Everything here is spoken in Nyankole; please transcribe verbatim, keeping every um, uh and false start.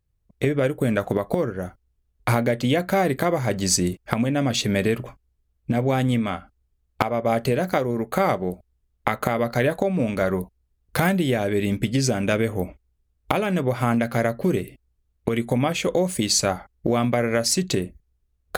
ebi barikwenda kubakorera ahagati y'akaari k'abahagizi hamwe n'amashemererwa. Na bwanyima aba bateera akaruru kaabo akaaba karya k'omu ngaro kandi yaabera impigiza ndabeho. Alan Buhanda Karakure ori commercial officer wa Mbarara City